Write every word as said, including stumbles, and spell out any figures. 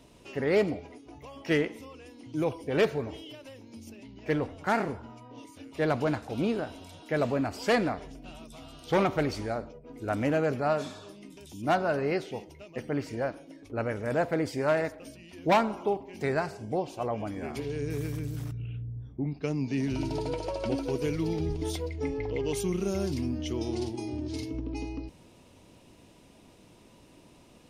creemos que los teléfonos, que los carros, que las buenas comidas, que las buenas cenas son la felicidad. La mera verdad, nada de eso es felicidad. La verdadera felicidad es cuánto te das vos a la humanidad. Un candil, mojo de luz, todo su rancho.